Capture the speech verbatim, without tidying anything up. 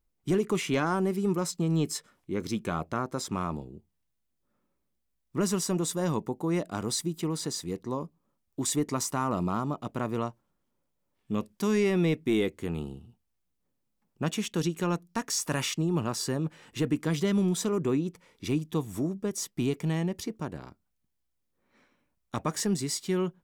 jelikož já nevím vlastně nic, jak říká táta s mámou. Vlezl jsem do svého pokoje a rozsvítilo se světlo, u světla stála máma a pravila: No to je mi pěkný. Načež to říkala tak strašným hlasem, že by každému muselo dojít, že jí to vůbec pěkné nepřipadá. A pak jsem zjistil,